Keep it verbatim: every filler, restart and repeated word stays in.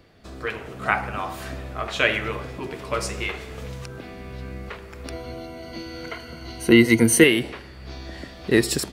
brittle, cracking off. I'll show you a little bit closer here. So as you can see, it's just